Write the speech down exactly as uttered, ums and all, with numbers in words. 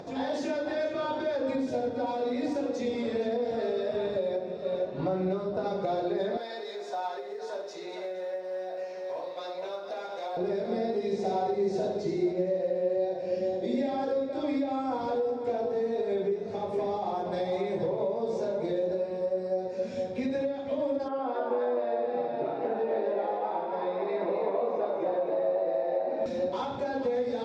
ऐशते बाबे की सरदारी सच्ची है, मनो ता गल मेरी सारी सच्ची है, ओ मनो ता गल मेरी सारी सच्ची है। यार तू यार कदे भी खफा नहीं हो सके किधरे होना नहीं हो सके।